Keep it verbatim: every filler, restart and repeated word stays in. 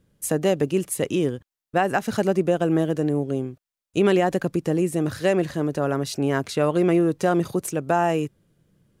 שדה בגיל צעיר, ואז אף אחד לא דיבר על מרד הנעורים. עם עליית הקפיטליזם אחרי מלחמת העולם השנייה, כשההורים היו יותר מחוץ לבית,